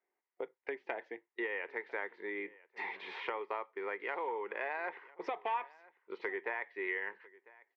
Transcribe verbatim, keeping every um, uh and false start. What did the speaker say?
But takes taxi. Yeah, yeah, takes taxi. He just shows up. He's like, yo, Dad. What's up, Pops? Just took a taxi here.